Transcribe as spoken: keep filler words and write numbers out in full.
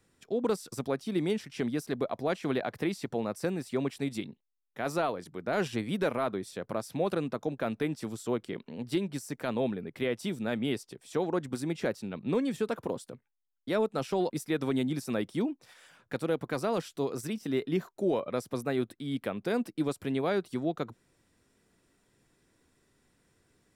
Образ заплатили меньше, чем если бы оплачивали актрисе полноценный съемочный день. Казалось бы, да, живи да радуйся, просмотры на таком контенте высокие, деньги сэкономлены, креатив на месте, все вроде бы замечательно, но не все так просто. Я вот нашел исследование Nielsen ай кью, которое показало, что зрители легко распознают ИИ-контент и воспринимают его как